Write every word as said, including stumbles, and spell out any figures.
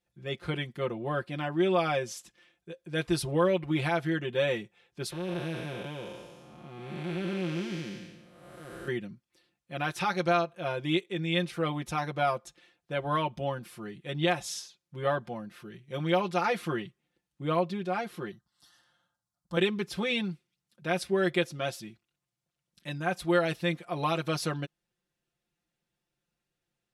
they couldn't go to work. And I realized th- that this world we have here today, this freedom. And I talk about uh, the in the intro, we talk about that we're all born free. And yes, we are born free. And we all die free. We all do die free. But in between, that's where it gets messy. And that's where I think a lot of us are